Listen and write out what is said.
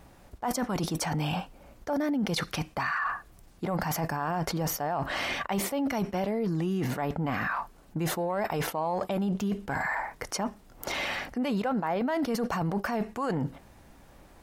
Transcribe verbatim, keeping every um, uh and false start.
빠져버리기 전에 떠나는 게 좋겠다. 이런 가사가 들렸어요. I think I better leave right now before I fall any deeper. 그쵸? 근데 이런 말만 계속 반복할 뿐